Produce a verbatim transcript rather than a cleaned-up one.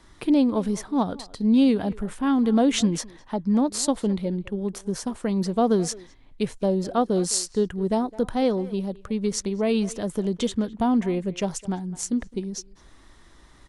quickening of his heart to new and profound emotions had not softened him towards the sufferings of others, if those others stood without the pale he had previously raised as the legitimate boundary of a just man's sympathies.